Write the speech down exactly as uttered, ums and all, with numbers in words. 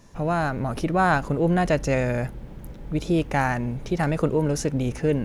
เพราะว่าหมอคิดว่าคุณอุ้มน่าจะเจอวิธีการที่ทำให้คุณอุ้มรู้สึกดีขึ้น